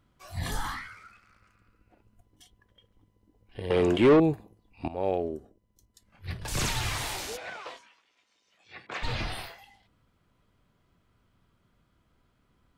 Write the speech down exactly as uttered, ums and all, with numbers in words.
And you mow.